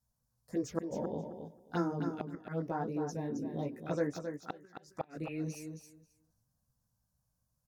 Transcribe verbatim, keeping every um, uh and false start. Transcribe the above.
control um, of our own bodies and like others, others bodies.